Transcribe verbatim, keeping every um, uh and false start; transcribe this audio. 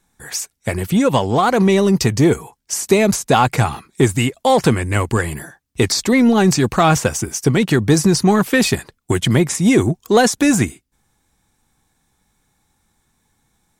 And if you have a lot of mailing to do, Stamps dot com is the ultimate no-brainer. It streamlines your processes to make your business more efficient, which makes you less busy.